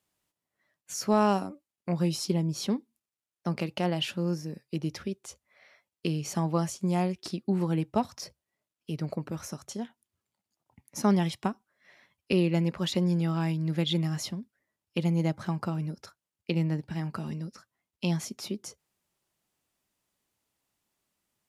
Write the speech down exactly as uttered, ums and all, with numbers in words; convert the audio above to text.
Soit on réussit la mission, dans quel cas la chose est détruite et ça envoie un signal qui ouvre les portes et donc on peut ressortir. Soit on n'y arrive pas et l'année prochaine il y aura une nouvelle génération et l'année d'après encore une autre et l'année d'après encore une autre et ainsi de suite.